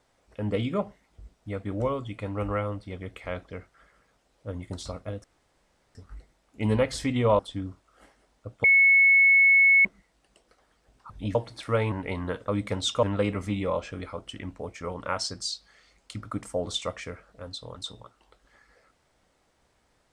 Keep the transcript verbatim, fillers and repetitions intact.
And there you go. You have your world, you can run around, you have your character, and you can start editing. In the next video, I'll to evolve the terrain in how you can sculpt. In a later video, I'll show you how to import your own assets, keep a good folder structure, and so on and so on.